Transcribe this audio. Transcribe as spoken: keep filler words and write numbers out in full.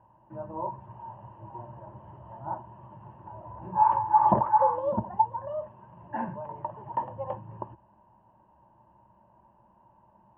Cuidado.